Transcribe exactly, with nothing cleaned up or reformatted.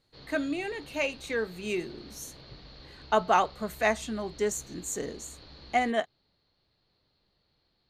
Communicate your views about professional distances and